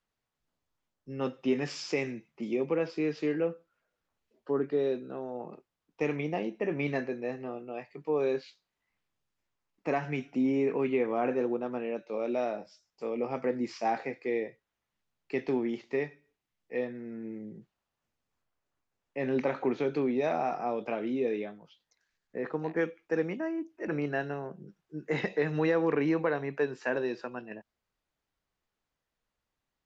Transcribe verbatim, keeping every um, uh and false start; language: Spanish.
no tiene sentido, por así decirlo, porque no termina y termina, ¿entendés? No, no es que podés transmitir o llevar de alguna manera todas las, todos los aprendizajes que, que tuviste en, en el transcurso de tu vida a, a otra vida, digamos. Es como que termina y termina, ¿no? Es, es muy aburrido para mí pensar de esa manera.